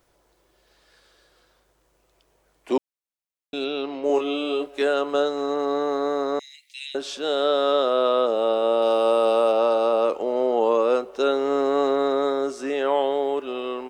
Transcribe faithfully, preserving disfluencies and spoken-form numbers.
تؤتي الملك من تشاء وتنزع الملك